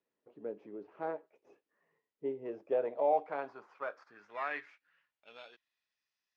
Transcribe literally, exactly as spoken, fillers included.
documentary was hacked. He is getting all kinds of threats to his life, and that is